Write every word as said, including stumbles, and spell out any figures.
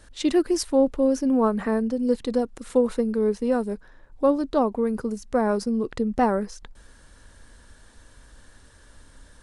She took his forepaws in one hand and lifted up the forefinger of the other, while the dog wrinkled his brows and looked embarrassed.